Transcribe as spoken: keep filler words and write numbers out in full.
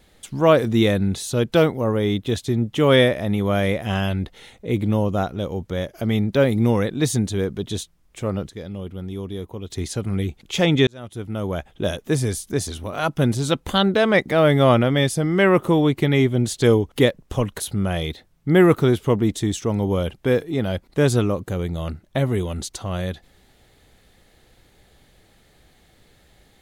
It's right at the end, so don't worry, just enjoy it anyway and ignore that little bit. I mean, don't ignore it, listen to it, but just try not to get annoyed when the audio quality suddenly changes out of nowhere. Look, this is this is what happens. There's a pandemic going on. I mean, it's a miracle we can even still get podcasts made. Miracle is probably too strong a word, but, you know, there's a lot going on. Everyone's tired.